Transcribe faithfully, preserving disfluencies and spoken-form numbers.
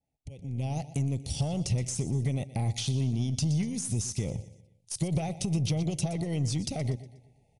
but not in the context that we're going to actually need to use the skill. Let's go back to the jungle tiger and zoo tiger.